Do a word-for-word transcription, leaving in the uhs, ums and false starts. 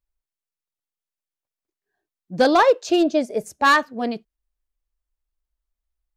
The light changes its path when it